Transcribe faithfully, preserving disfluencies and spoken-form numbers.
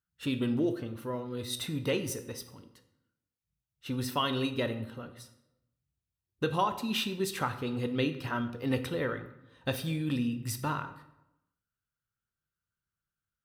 She'd been walking for almost two days at this point. She was finally getting close. The party she was tracking had made camp in a clearing, a few leagues back.